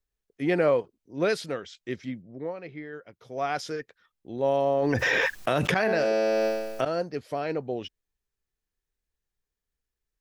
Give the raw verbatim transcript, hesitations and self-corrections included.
you know, listeners, if you want to hear a classic, long, uh, kind of undefinable